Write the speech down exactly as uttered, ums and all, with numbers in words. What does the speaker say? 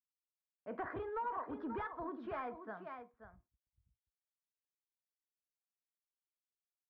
Это хреново у тебя получается.